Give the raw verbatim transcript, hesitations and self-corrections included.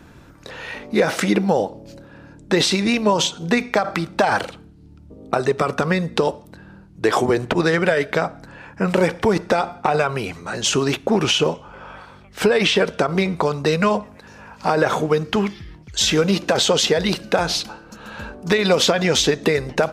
y afirmó: decidimos decapitar al Departamento de Juventud Hebraica en respuesta a la misma. En su discurso, Fleischer también condenó a la juventud sionistas socialistas de los años setenta